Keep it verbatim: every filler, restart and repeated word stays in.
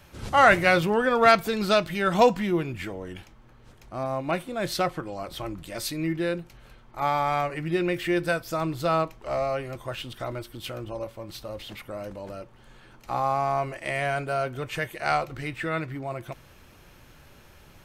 Alright guys, well, we're going to wrap things up here. Hope you enjoyed. Uh, Mikey and I suffered a lot, so I'm guessing you did. Uh, if you did, make sure you hit that thumbs up. Uh, you know, questions, comments, concerns, all that fun stuff. Subscribe, all that. Um, and uh, go check out the Patreon if you want to come.